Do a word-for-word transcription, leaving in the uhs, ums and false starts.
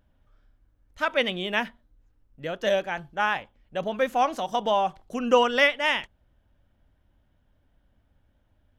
ถ้าเป็นอย่างนี้นะเดี๋ยวเจอกันได้เดี๋ยวผมไปฟ้องสคบคุณโดนเละแน่